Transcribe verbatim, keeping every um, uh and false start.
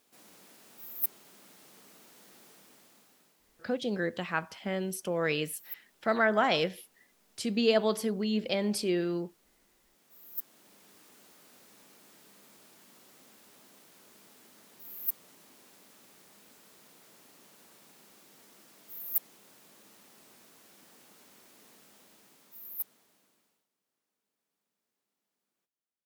Coaching group to have ten stories from our life to be able to weave into